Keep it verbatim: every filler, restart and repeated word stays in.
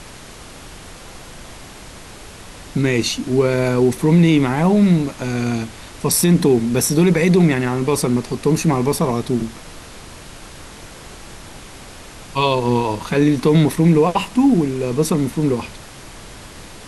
ماشي، و... وفرملي معاهم آه فصين توم، بس دول ابعدهم يعني عن البصل، ما تحطهمش مع البصل على طول. اه اه آه، خلي التوم مفروم لوحده والبصل مفروم لوحده.